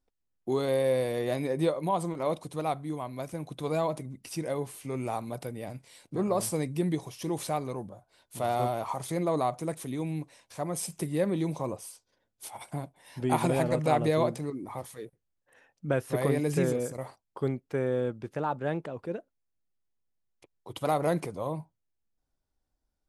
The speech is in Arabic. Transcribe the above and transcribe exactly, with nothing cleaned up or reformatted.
ويعني دي معظم الاوقات كنت بلعب بيهم عامه، كنت بضيع وقت كب- كتير قوي في لول عامه يعني. لول اه اصلا الجيم بيخش له في ساعه الا ربع، بالظبط. فحرفيا لو لعبت لك في اليوم خمس ست ايام اليوم خلص. فاحلى بيضيع حاجه الوقت تضيع على بيها طول. وقت لول حرفيا. بس فهي كنت لذيذه الصراحه. كنت بتلعب رانك او كده؟ كنت بلعب رانكد اه.